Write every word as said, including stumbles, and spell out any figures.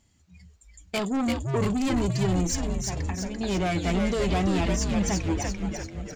Egun hurbilen dituen hizkuntzak armeniera eta indo-iraniar hizkuntzak dira.